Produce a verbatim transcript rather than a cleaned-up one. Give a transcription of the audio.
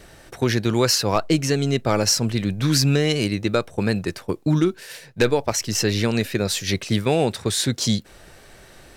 Le projet de loi sera examiné par l'Assemblée le douze mai et les débats promettent d'être houleux. D'abord parce qu'il s'agit en effet d'un sujet clivant entre ceux qui